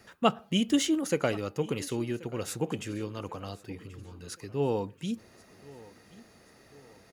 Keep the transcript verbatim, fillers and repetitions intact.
まあ、ビーツーシー の世界では特にそういうところはすごく重要なのかなというふうに思うんですけど、ビ